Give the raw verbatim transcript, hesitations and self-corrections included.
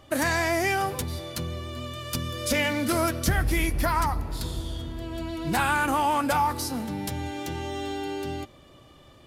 Hams, ten good turkey cocks, nine horned oxen,